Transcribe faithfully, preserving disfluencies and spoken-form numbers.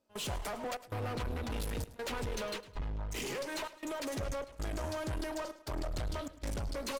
Shut up, boy, all I want them disrespect money now. Everybody know me, you're not me, no one, and they want to come up and man, get up and go.